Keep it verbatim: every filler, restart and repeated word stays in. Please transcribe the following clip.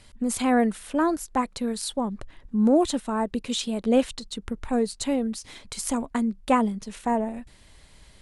Miss Heron flounced back to her swamp, mortified because she had left it to propose terms to so ungallant a fellow.